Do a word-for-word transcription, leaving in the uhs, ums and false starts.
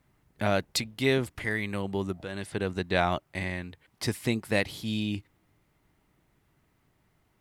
uh, to give Perry Noble the benefit of the doubt and to think that he